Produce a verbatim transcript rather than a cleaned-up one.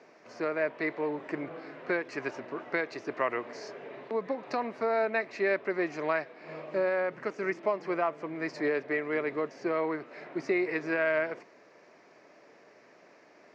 so that people can purchase the, purchase the products. We're booked on for next year provisionally uh, because the response we've had from this year has been really good, so we, we see it as a